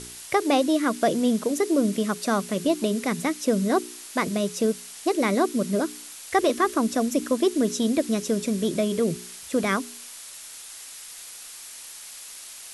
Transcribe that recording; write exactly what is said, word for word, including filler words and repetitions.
Các bé đi học vậy mình cũng rất mừng vì học trò phải biết đến cảm giác trường lớp, bạn bè chứ, nhất là lớp một nữa. Các biện pháp phòng chống dịch Covid mười chín được nhà trường chuẩn bị đầy đủ, chu đáo.